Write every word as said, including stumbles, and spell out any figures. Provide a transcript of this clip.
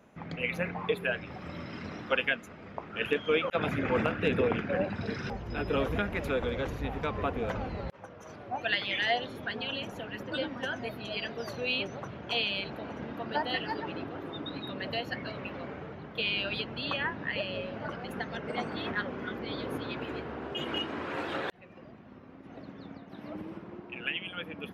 Tiene que ser este de aquí, Coricancha, el templo inca más importante de todo el imperio. La traducción al quechua de Coricancha significa patio de honor. Con la llegada de los españoles sobre este templo decidieron construir el convento de los dominicos, el convento de Santo Domingo, que hoy en día, eh, en esta parte de aquí, algunos de ellos siguen viviendo. En el año mil novecientos